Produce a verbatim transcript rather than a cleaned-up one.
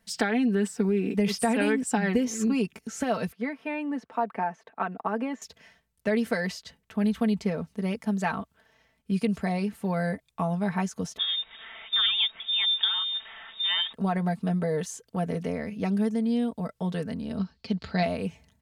starting this week. They're it's starting so this week. So if you're hearing this podcast on August thirty-first, twenty twenty-two, the day it comes out, you can pray for all of our high school students. Watermark members, whether they're younger than you or older than you, could pray